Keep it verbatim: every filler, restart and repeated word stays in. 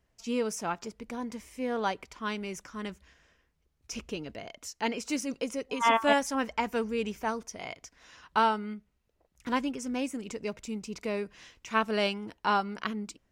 year or so, I've just begun to feel like time is kind of ticking a bit, and it's just it's a, it's the first time I've ever really felt it. Um, and I think it's amazing that you took the opportunity to go traveling, um, and